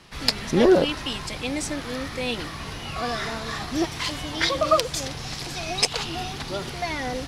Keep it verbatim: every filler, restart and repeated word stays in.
It's not yeah. creepy. It's an innocent little thing. Oh, no, no, no. It's an innocent, it's an innocent little man.